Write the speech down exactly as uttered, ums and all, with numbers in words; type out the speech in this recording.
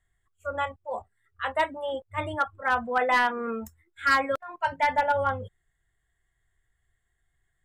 Sunan po agad ni Kalingap Rab, walang halo ng pagdadalawang